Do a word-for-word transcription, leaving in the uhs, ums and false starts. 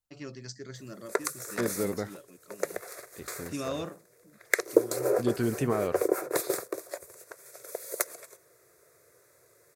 que no tengas que reaccionar rápido. Pues es verdad. Timador. Yo tuve un timador.